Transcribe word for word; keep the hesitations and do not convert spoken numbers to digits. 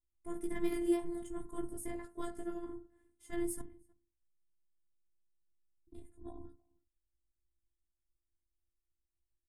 Porque también el día es mucho más corto, o sea, a las cuatro ya no hay sol. Es como